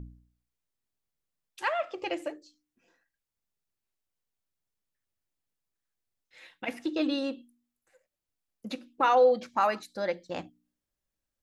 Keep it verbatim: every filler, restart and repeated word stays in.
Ah, que interessante. Mas o que que ele... De qual, de qual editora que é?